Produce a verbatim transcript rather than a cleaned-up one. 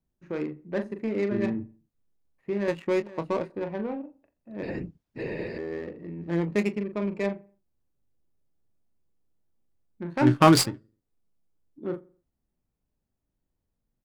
شوية، بس فيها إيه بقى، مم. فيها شوية خصائص كده حلوة. آه، آه، أنا قلت لك التيم بيكون من كام؟ من من خمسة. خمسة.